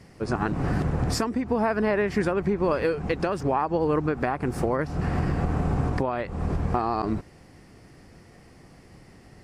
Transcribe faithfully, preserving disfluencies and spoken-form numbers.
on. Some people haven't had issues. Other people, it, it does wobble a little bit back and forth, but um,